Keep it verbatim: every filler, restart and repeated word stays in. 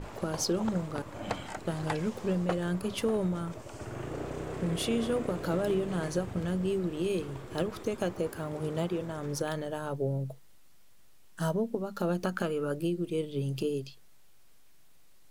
kwasire omu ngaro ranga riri kuremera nk'ekyoma. Omushaija ogu akaba ariyo naaza kunaga ihuri eri arikuteekateeka ngu haine ariyo naamuzaanira aha bwongo ahabw'okuba akaba atakareebaga ihuri eriri nk'eri.